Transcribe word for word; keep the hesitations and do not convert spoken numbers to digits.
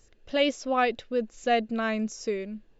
Place white with Z nine soon.